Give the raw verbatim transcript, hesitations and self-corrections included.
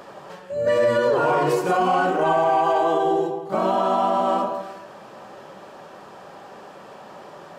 Millaista